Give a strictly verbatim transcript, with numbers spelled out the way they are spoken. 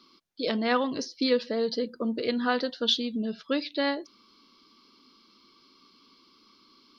Die Ernährung ist vielfältig und beinhaltet verschiedene Früchte,